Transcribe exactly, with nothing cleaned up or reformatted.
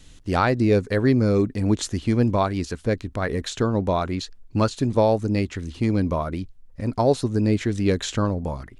The idea of every mode in which the human body is affected by external bodies must involve the nature of the human body and also the nature of the external body.